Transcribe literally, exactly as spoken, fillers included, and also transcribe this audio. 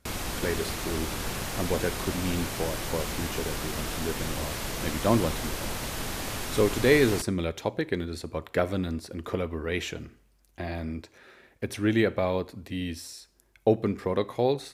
play this through and what that could mean for, for a future that we want to live in or maybe don't want to live in. So today is a similar topic, and it is about governance and collaboration. And it's really about these open protocols